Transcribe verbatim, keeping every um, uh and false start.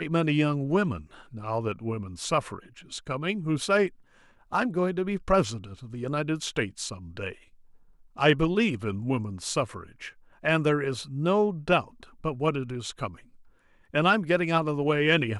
many young women, now that women's suffrage is coming, who say, "I'm going to be president of the United States someday." I believe in women's suffrage, and there is no doubt but what it is coming. And I'm getting out of the way anyhow